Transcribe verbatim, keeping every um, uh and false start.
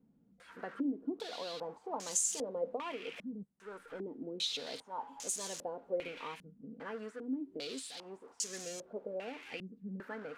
By putting the coconut oil then too on my skin, on my body, it kind of throws in that moisture. It's not it's not evaporating off of me. And I use it on my face. I use it to remove coconut oil. I use it to remove my makeup.